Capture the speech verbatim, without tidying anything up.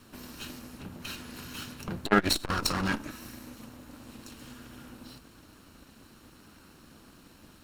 dirty spots on it.